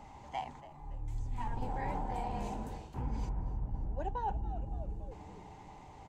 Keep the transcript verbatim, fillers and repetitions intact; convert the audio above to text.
Happy birthday. What about